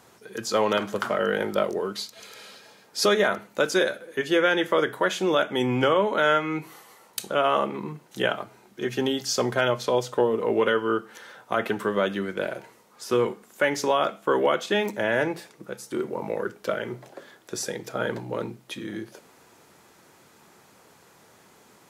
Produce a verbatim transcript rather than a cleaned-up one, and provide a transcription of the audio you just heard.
its own amplifier, and that works. So yeah, that's it. If you have any further question, let me know. Um, um, yeah, if you need some kind of source code or whatever, I can provide you with that. So thanks a lot for watching, and let's do it one more time at the same time. One, two, three.